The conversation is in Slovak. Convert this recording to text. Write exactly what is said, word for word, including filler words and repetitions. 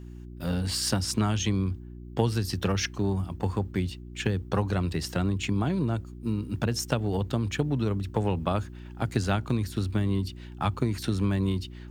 sa snažím pozrieť si trošku a pochopiť, čo je program tej strany, či majú na predstavu o tom, čo budú robiť po voľbách, aké zákony chcú zmeniť, ako ich chcú zmeniť,